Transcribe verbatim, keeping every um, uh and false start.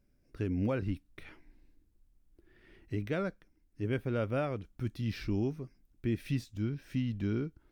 très moalhique. Et Galak, et veuf lavar de petits chauves, pe fils d'eux, fille d'eux,